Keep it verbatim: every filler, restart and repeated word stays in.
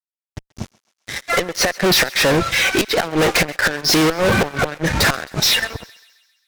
In set construction, each element can occur zero or one times.